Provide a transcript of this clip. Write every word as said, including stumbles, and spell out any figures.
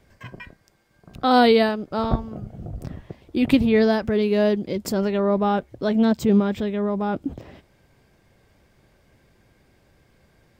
Oh, uh, yeah, um, you could hear that pretty good. It sounds like a robot. Like, not too much like a robot.